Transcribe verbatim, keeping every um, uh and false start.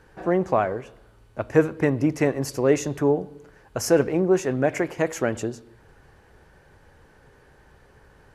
ring pliers, a pivot pin detent installation tool, a set of English and metric hex wrenches,